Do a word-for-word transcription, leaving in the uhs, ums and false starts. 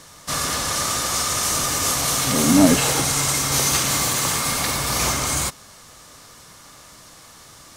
Very nice.